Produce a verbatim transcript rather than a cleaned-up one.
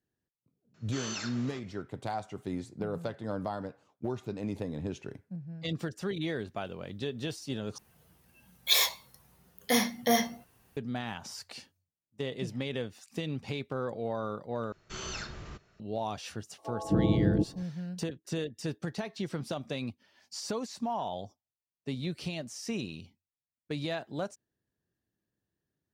doing major catastrophes. They're affecting our environment worse than anything in history. Mm-hmm. And for three years, by the way, j- just, you know, good mask that is made of thin paper or, or wash for, for three years mm-hmm. to, to, to protect you from something so small that you can't see, but yet let's